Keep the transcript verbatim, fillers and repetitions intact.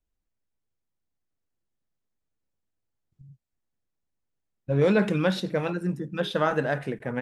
ده بيقول لك المشي كمان لازم تتمشى بعد الاكل كمان.